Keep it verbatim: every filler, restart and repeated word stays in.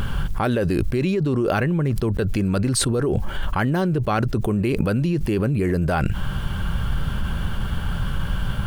அல்லது பெரியதொரு அரண்மனை தோட்டத்தின் மதில் சுவரோ அண்ணாந்து பார்த்து கொண்டே வந்தியத்தேவன் எழுந்தான்.